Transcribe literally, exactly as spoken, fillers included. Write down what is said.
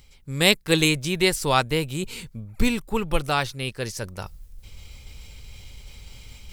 में कलेजी दे सोआदै गी बिलकुल बर्दाश्त नेईं करी सकदा।